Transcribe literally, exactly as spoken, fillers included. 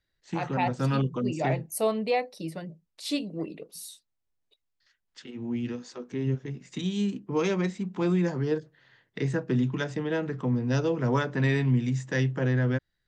Sí, con Acá razón no lo chigüiro, a conocía. ver, son de aquí, son chigüiros. Chihuiros, ok, ok. Sí, voy a ver si puedo ir a ver esa película. Si me la han recomendado, la voy a tener en mi lista ahí para ir a ver.